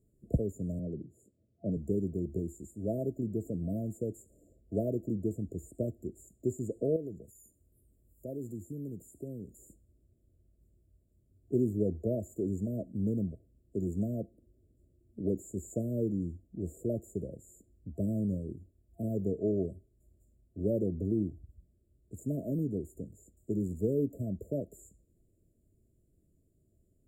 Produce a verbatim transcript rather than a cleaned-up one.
personalities on a day-to-day basis, radically different mindsets, radically different perspectives. This is all of us. That is the human experience. It is robust. It is not minimal. It is not what society reflects it as, binary, either or, red or blue. It's not any of those things. It is very complex.